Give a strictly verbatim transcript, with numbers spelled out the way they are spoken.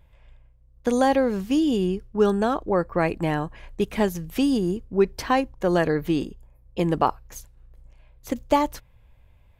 The letter V will not work right now because V would type the letter V in the box. So that's